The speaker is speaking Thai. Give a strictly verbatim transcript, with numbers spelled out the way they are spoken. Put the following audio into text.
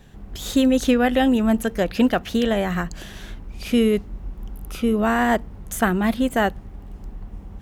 พี่ไม่คิดว่าเรื่องนี้มันจะเกิดขึ้นกับพี่เลยอะค่ะคือคือว่าสามารถที่จะ